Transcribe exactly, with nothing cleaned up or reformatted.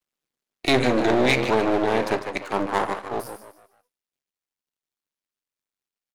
Even the weak when united become powerful.